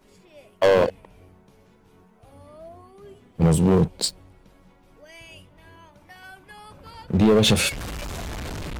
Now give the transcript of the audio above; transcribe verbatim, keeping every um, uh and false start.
اه مظبوط. دي يا باشا في